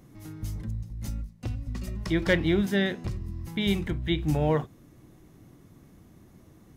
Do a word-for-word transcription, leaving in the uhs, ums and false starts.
You can use a pin to prick more